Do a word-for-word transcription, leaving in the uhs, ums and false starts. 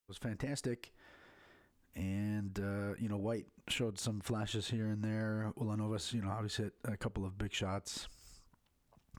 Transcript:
was fantastic. And, uh, you know, White showed some flashes here and there. Ulanovas, you know, obviously hit a couple of big shots.